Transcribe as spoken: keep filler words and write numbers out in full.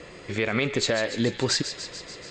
Veramente, cioè, le possibilità